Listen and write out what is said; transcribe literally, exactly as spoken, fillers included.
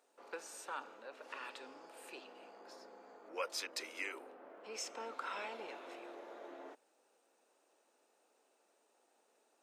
The son of Adam Phoenix. What's it to you? He spoke highly of you.